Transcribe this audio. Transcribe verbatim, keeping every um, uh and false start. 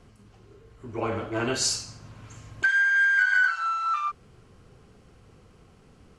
Roy McManus.